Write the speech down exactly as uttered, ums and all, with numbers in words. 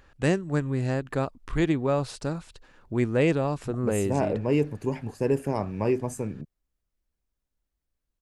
Then when we had got pretty well stuffed, we laid off and بس لا، lazied. ميه مطروح مختلفه عن ميه مثلا.